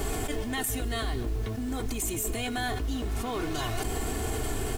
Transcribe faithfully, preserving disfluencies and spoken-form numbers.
Nacional. Notisistema informa.